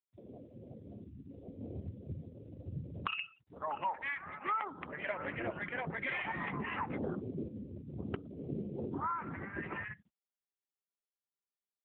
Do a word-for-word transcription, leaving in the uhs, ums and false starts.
Go, go. Pick it up, pick it up, pick it up, pick it up.